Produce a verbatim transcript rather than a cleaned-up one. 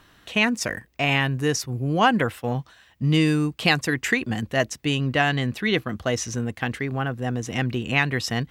cancer and this wonderful new cancer treatment that's being done in three different places in the country. One of them is M D Anderson.